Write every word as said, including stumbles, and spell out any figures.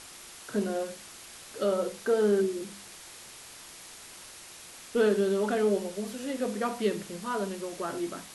可能呃更对对对，我感觉我们公司是一个比较扁平化的那种管理吧。